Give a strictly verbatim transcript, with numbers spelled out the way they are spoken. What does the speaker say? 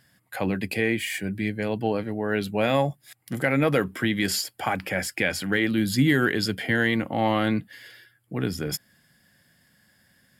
Color Decay should be available everywhere as well. We've got another previous podcast guest. Ray Luzier is appearing on, what is this?